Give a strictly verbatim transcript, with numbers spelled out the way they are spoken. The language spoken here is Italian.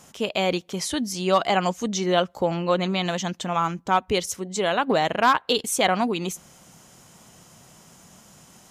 che Eric e suo zio erano fuggiti dal Congo nel millenovecentonovanta per sfuggire alla guerra e si erano quindi